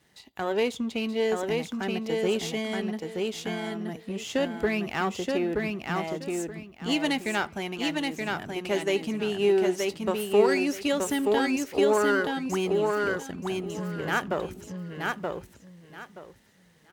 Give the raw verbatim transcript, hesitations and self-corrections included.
elevation changes, elevation climatization, climatization. Um, you should bring um, altitude, you should bring altitude, meds, even if you're not planning, even if you're not planning, because they can be used because they can before be used you feel before symptoms, you feel or symptoms, when you feel symptoms, when you feel not both, not both, not both.